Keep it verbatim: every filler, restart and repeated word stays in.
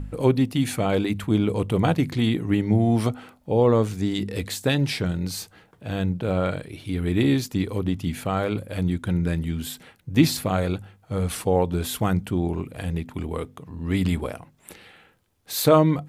O D T file, it will automatically remove all of the extensions, and uh, here it is, the O D T file, and you can then use this file uh, for the Swan tool, and it will work really well. Some